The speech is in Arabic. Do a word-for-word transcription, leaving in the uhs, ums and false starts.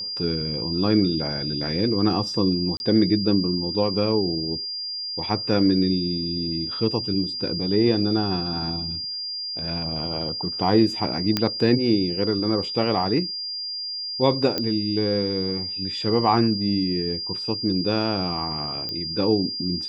آه، اونلاين للع- للعيال، وانا اصلا مهتم جدا بالموضوع ده و... وحتى من الخطط المستقبليه ان انا آه كنت عايز ح- اجيب لاب تاني غير اللي انا بشتغل عليه، وابدا لل... للشباب عندي كورسات من ده، ع- يبداوا من